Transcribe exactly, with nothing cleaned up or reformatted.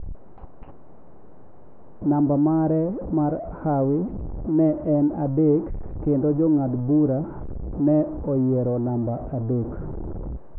Namba mare mar hawi ne en adek kendo jong'ad bura ne oyiero namba adek.